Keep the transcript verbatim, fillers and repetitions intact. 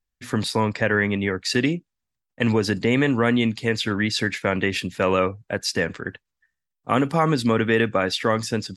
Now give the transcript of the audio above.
from Sloan Kettering in New York City and was a Damon Runyon Cancer Research Foundation Fellow at Stanford. Anupam is motivated by a strong sense of